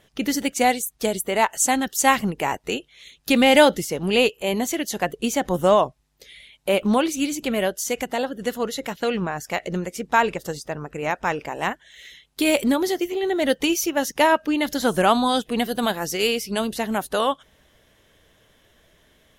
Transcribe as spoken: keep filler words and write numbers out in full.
Κοίτασε δεξιά και αριστερά σαν να ψάχνει κάτι και με ρώτησε. Μου λέει, ε, να σε ρωτήσω κάτι, είσαι από εδώ? Ε, μόλις γύρισε και με ρώτησε, κατάλαβα ότι δεν φορούσε καθόλου μάσκα. Εν τω μεταξύ πάλι και αυτός ήταν μακριά, πάλι καλά. Και νόμιζα ότι ήθελε να με ρωτήσει βασικά που είναι αυτός ο δρόμος, που είναι αυτό το μαγαζί, συγγνώμη ψάχνω αυτό.